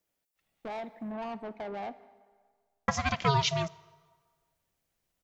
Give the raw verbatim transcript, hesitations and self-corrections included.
Claro que não, vou falar. Estás a ver aquelas mensagens?